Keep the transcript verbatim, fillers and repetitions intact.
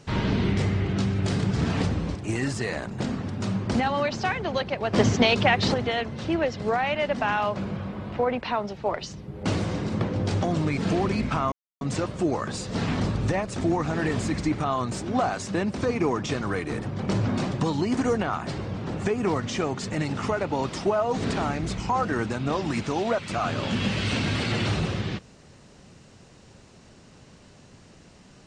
is in. Now, when we're starting to look at what the snake actually did, he was right at about forty pounds of force. Only forty pounds of force. That's four hundred sixty pounds less than Fedor generated. Believe it or not, Fedor chokes an incredible twelve times harder than the lethal reptile.